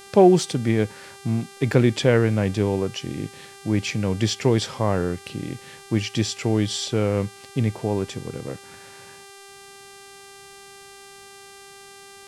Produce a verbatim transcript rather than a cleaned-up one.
supposed to be an egalitarian ideology, which, you know, destroys hierarchy, which destroys uh, inequality, whatever.